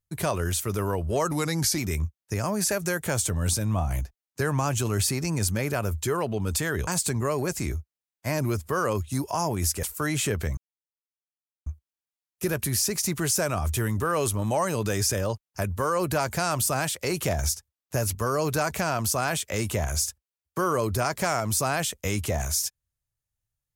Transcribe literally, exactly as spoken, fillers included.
colors for their award-winning seating, they always have their customers in mind. Their modular seating is made out of durable material, last and grow with you. And with Burrow, you always get free shipping. Get up to sixty percent off during Burrow's Memorial Day sale at burrow.com slash ACAST. That's burrow.com slash ACAST. burrow.com slash ACAST.